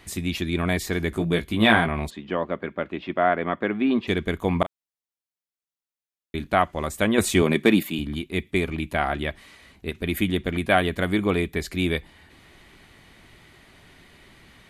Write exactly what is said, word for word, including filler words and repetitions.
Si dice di non essere decubertiniano, non si gioca per partecipare ma per vincere, per combattere il tappo alla stagnazione per i figli e per l'Italia. E per i figli e per l'Italia, tra virgolette, scrive